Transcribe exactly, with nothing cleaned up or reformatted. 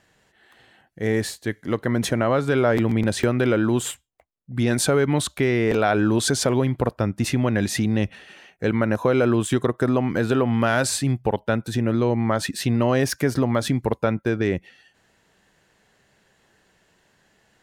Este, lo que mencionabas de la iluminación, de la luz, bien sabemos que la luz es algo importantísimo en el cine. El manejo de la luz yo creo que es, lo, es de lo más importante, si no es lo más, si no es que es lo más importante de